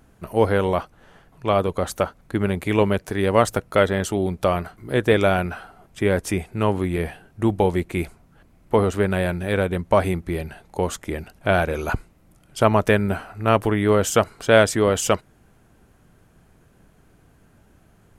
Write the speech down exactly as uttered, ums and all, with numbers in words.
ohella Laatokasta kymmenen kilometriä vastakkaiseen suuntaan. Etelään sijaitsi Novije Duboviki Pohjois-Venäjän eräiden pahimpien koskien äärellä. Samaten naapurijoessa, Sääsjoessa,